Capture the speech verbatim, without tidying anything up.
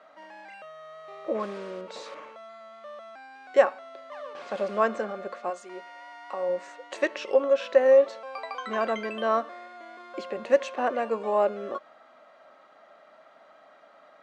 Und ja, zwanzig neunzehn haben wir quasi auf Twitch umgestellt, mehr oder minder. Ich bin Twitch-Partner geworden.